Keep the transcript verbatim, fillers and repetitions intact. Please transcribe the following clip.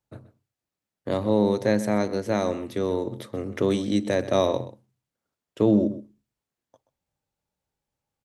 然后在萨拉戈萨，我们就从周一待到周五。